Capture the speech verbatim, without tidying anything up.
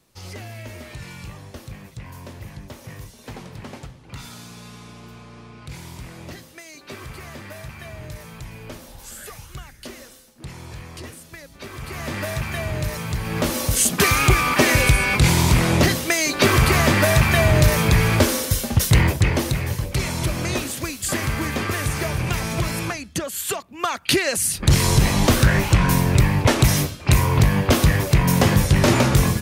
Suck my kiss.